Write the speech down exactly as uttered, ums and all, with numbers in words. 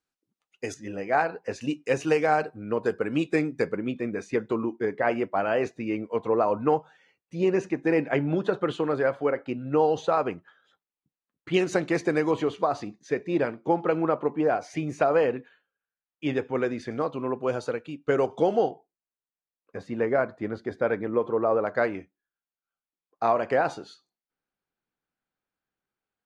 es ilegal, es, es legal, no te permiten, te permiten de cierta eh, calle para este y en otro lado. No, tienes que tener, hay muchas personas de afuera que no saben, piensan que este negocio es fácil, se tiran, compran una propiedad sin saber y después le dicen, no, tú no lo puedes hacer aquí. Pero ¿cómo? Es ilegal, tienes que estar en el otro lado de la calle. Ahora, ¿qué haces?